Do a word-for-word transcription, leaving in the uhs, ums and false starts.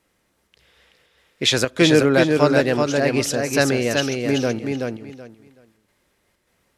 És ez a könyörület, hadd legyen most egészen személyes, mindannyiunk.